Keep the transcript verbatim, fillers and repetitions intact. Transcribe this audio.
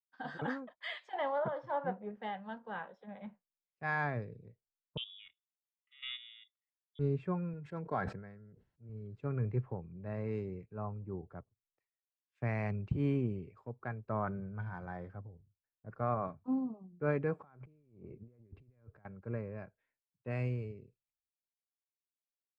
อืม แสดงว่าเราชอบแบบมีแฟนมากกว่าใช่ไหมใช่มีช่วงช่วงก่อนใช่ไหมมีช่วงหนึ่งที่ผมได้ลองอยู่กับแฟนที่คบกันตอนมหาลัยครับผมแล้วก็อืมด้วยด้วยความที่เรียนอยู่ที่เดียวกันก็เลยแบบได้